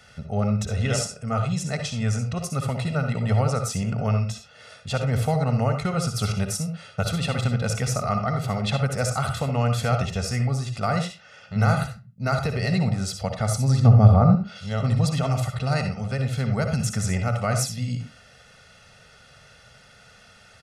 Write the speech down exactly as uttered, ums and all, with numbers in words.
Und äh, hier ist immer riesen Action. Hier sind Dutzende von Kindern, die um die Häuser ziehen. Und ich hatte mir vorgenommen, neun Kürbisse zu schnitzen. Natürlich habe ich damit erst gestern Abend angefangen. Und ich habe jetzt erst acht von neun fertig. Deswegen muss ich gleich nach... Nach der Beendigung dieses Podcasts muss ich noch mal ran ja. und ich muss mich auch noch verkleiden. Und wer den Film Weapons gesehen hat, weiß, wie